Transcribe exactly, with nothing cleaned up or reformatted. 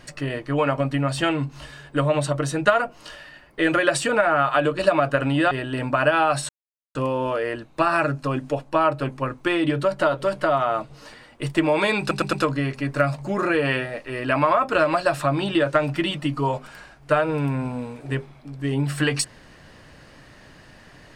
que, que bueno, a continuación los vamos a presentar. En relación a, a lo que es la maternidad, el embarazo, el parto, el posparto, el puerperio, toda esta, toda esta, este momento que, que transcurre eh, la mamá, pero además la familia, tan crítico, tan de, de inflexión.